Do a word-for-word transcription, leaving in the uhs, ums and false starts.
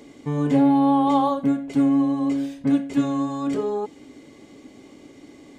do do do do do.